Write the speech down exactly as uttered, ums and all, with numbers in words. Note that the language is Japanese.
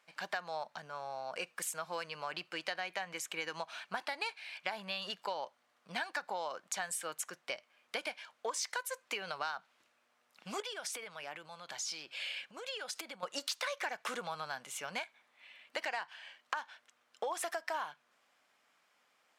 方もあの X の方にもリップいただいたんですけれども、またね来年以降なんかこうチャンスを作って、だいたい推し活っていうのは無理をしてでもやるものだし、無理をしてでも行きたいから来るものなんですよね。だからあ大阪か